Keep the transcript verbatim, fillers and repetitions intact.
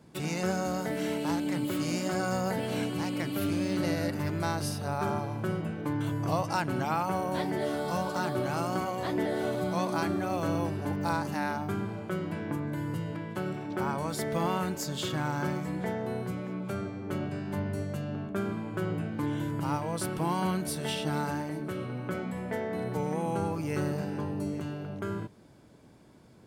Feel, I can feel, I can feel it in my soul. Oh, I know, oh, I know, oh, I know who I am. I was born to shine. I was born to shine. Oh, yeah.